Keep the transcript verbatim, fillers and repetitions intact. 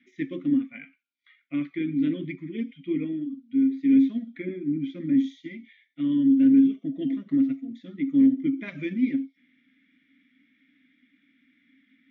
c'est pas comment faire. Alors que nous allons découvrir tout au long de ces leçons que nous sommes magiciens en, dans la mesure qu'on comprend comment ça fonctionne et qu'on peut parvenir